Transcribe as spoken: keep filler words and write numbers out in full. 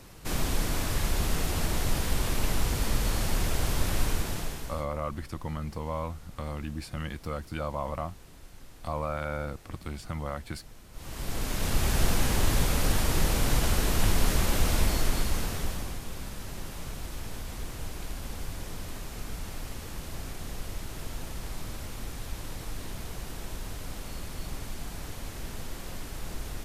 Rád bych to komentoval, líbí se mi i to, jak to dělá Vávra, ale protože jsem voják český.